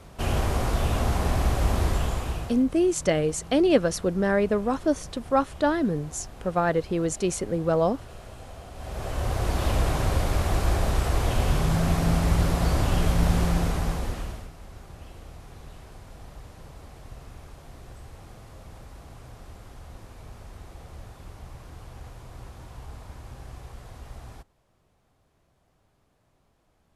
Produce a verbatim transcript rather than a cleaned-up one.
In these days, any of us would marry the roughest of rough diamonds, provided he was decently well off.